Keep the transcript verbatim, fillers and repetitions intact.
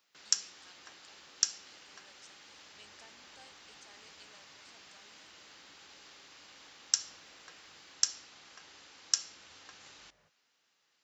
Me encanta, me encanta. Es verdad que sí. Me encanta echarle el arroz al caldo.